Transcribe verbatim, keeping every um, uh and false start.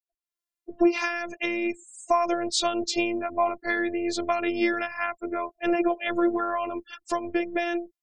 We have a father and son team that bought a pair of these about a year and a half ago, and they go everywhere on them, from Big Ben